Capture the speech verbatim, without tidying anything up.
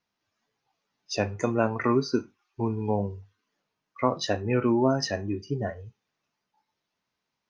ฉันกำลังรู้สึกงุนงงเพราะฉันไม่รู้ว่าฉันอยู่ที่ไหน